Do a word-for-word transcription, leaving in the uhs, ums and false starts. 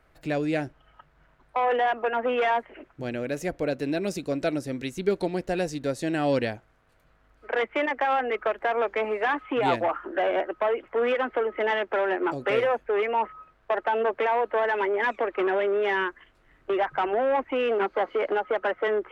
Claudia. Hola, buenos días. Bueno, gracias por atendernos y contarnos en principio cómo está la situación ahora. Recién acaban de cortar lo que es gas y Bien. agua. De, pudieron solucionar el problema, okay. pero estuvimos cortando clavo toda la mañana porque no venía ni gas camusi, no se hacía, no hacía presencia